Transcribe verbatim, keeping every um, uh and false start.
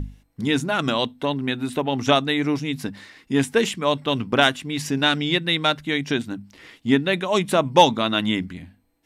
Nie znamy odtąd między sobą żadnej różnicy. Jesteśmy odtąd braćmi, synami jednej matki ojczyzny, jednego Ojca Boga na niebie.